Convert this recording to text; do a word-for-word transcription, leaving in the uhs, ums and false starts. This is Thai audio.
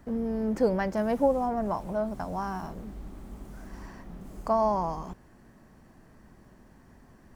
ถึงมันจะไม่พูดว่ามันบอกเลิกแต่ว่าก็